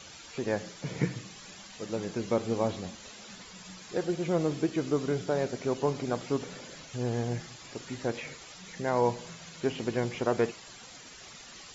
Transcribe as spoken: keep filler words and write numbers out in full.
czy nie? Bo dla mnie to jest bardzo ważne. Jakby ktoś miał na zbyciu w dobrym stanie takie oponki naprzód, yy, to pisać śmiało. Jeszcze będziemy przerabiać